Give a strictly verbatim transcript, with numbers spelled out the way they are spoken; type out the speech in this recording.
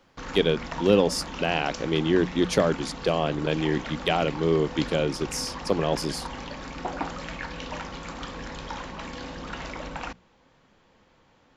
get a little snack, I mean, your your charge is done, and then you you got to move because it's someone else's.